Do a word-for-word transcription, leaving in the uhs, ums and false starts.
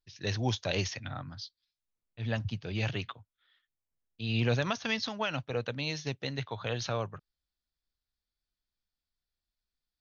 les gusta ese nada más. Es blanquito y es rico. Y los demás también son buenos, pero también es, depende escoger el sabor.